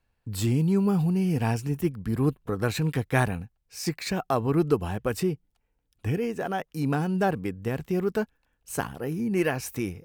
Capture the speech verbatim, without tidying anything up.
जेएनयूमा हुने राजनीतिक विरोध प्रदर्शनका कारण शिक्षा अवरुद्ध भएपछि धेरैजना इमानदार विद्यार्थीहरू त साह्रै निराश थिए।